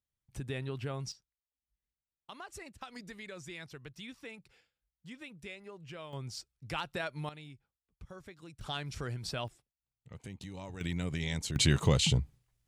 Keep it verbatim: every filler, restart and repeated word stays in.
to Daniel Jones? I'm not saying Tommy DeVito's the answer, but do you think do you think Daniel Jones got that money perfectly timed for himself? I think you already know the answer to your question.